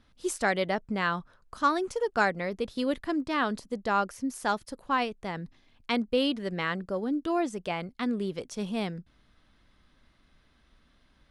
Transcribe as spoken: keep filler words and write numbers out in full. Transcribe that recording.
He started up now, calling to the gardener that he would come down to the dogs himself to quiet them, and bade the man go indoors again and leave it to him.